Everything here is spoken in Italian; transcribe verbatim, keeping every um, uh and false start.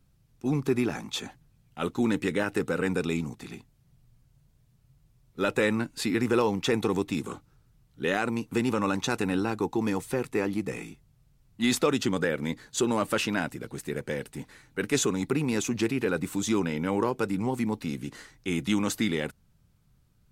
Punte di lance, alcune piegate per renderle inutili. La Ten si rivelò un centro votivo. Le armi venivano lanciate nel lago come offerte agli dei. Gli storici moderni sono affascinati da questi reperti, perché sono i primi a suggerire la diffusione in Europa di nuovi motivi e di uno stile artistico